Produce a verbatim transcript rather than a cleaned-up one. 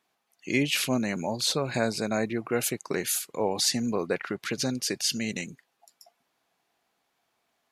Each phoneme also has an ideographic glyph or symbol that represents its meaning.